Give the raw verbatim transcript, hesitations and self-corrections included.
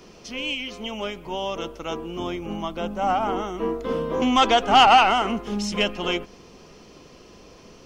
Жизнью мой город родной Магадан, Магадан, светлый